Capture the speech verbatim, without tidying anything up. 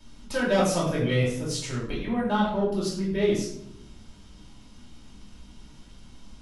Turned out something base, that's true, but you are not hopelessly base.